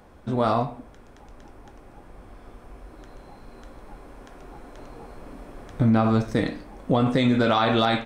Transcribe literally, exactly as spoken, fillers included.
as well. Another thing, one thing that I'd like